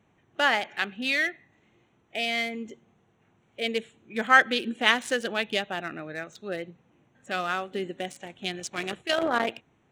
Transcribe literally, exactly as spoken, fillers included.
But I'm here, and and if your heart beating fast doesn't wake you up, I don't know what else would. So I'll do the best I can this morning. I feel like